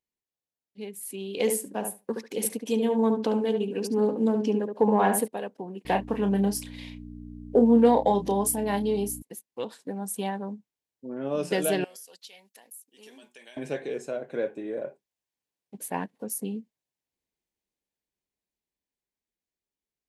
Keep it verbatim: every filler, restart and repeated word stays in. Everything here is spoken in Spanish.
Eh, sí, es bas uf, es que tiene un montón de libros, no no entiendo cómo hace para publicar por lo menos uno o dos al año y es es, uf, demasiado. uno o dos al Desde año los ochentas. y que mantengan esa esa creatividad. Exacto, sí.